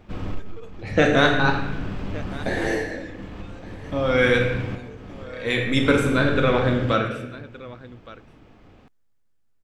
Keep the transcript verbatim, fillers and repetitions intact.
A ver, eh, mi personaje trabaja en un parque.